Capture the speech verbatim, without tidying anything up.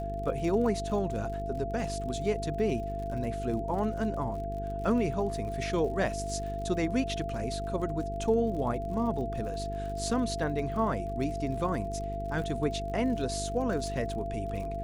but he always told her that the best was yet to be, and they flew on and on, only halting for short rests till they reached a place covered with tall white marble pillars, some standing high, wreathed in vines, out of which endless swallows' heads were peeping,